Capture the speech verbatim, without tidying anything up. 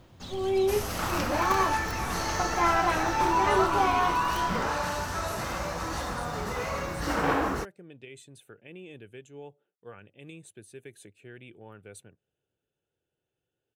อุ้ยถือว่าปะการังกินได้หมดแกrecommendations for any individual or on any specific security or investment